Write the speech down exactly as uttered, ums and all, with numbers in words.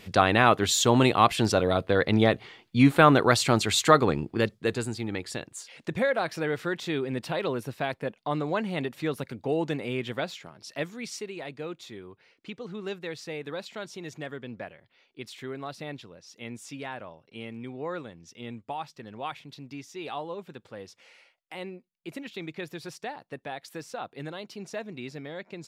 dine out. There's so many options that are out there, and yet you found that restaurants are struggling. That that doesn't seem to make sense. The paradox that I refer to in the title is the fact that on the one hand, it feels like a golden age of restaurants. Every city I go to, people who live there say the restaurant scene has never been better. It's true in Los Angeles, in Seattle, in New Orleans, in Boston, in Washington, D C, all over the place. And it's interesting because there's a stat that backs this up. In the nineteen seventies, Americans